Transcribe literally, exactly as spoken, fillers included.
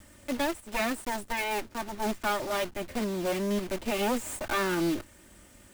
My best guess is they probably felt like they couldn't win the case. Um,